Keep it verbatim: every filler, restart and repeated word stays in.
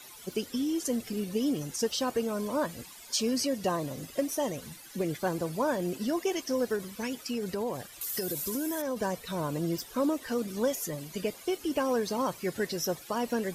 With the ease and convenience of shopping online, choose your diamond and setting. When you find the one, you'll get it delivered right to your door. Go to Blue Nile dot com and use promo code LISTEN to get fifty dollars off your purchase of five hundred